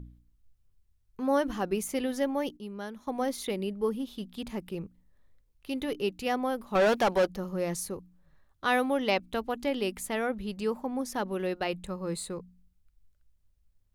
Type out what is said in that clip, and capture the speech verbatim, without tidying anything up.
মই ভাবিছিলো যে মই ইমান সময় শ্ৰেণীত বহি শিকি থাকিম, কিন্তু এতিয়া মই ঘৰত আবদ্ধ হৈ আছো আৰু মোৰ লেপটপতে লেকচাৰৰ ভিডিঅ'সমূহ চাবলৈ বাধ্য হৈছো।